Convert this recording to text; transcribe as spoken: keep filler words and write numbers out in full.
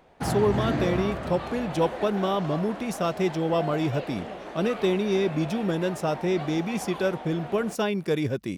સોળમાં તેણી થોપ્પીલ જોપ્પનમાં મમૂટી સાથે જોવા મળી હતી અને તેણીએ બીજુ મેનન સાથે બેબી સિટર ફિલ્મ પણ સાઇન કરી હતી.